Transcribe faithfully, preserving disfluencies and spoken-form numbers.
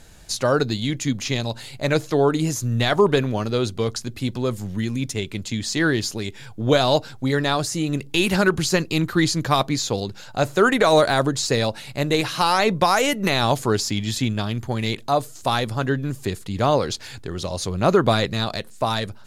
started the YouTube channel, and Authority has never been one of those books that people have really taken too seriously. Well, we are now seeing an eight hundred percent increase in copies sold, a thirty dollars average sale, and a high buy it now for a C G C nine point eight of five hundred fifty dollars. There was also another buy it now at five